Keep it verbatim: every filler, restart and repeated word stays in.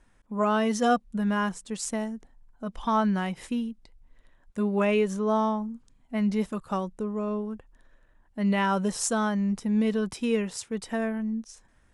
Rise up, the Master said, upon thy feet. The way is long, and difficult the road, and now the sun to Middle Tierce returns.